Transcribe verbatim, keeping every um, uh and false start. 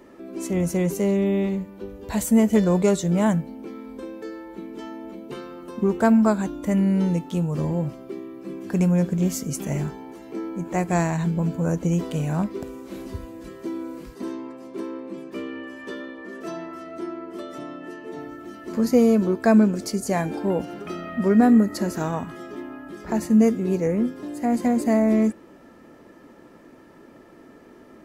슬슬슬 바스넷을 녹여주면 물감과 같은 느낌으로 그림을 그릴 수 있어요. 이따가 한번 보여드릴게요. 붓에 물감을 묻히지 않고 물만 묻혀서 바스넷 위를 살살살